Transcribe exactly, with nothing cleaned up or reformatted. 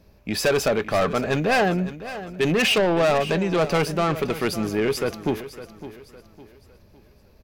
You set aside a carbon, and then the initial, well, then you do Atar Sidarim for the first Nazir, so that's poof.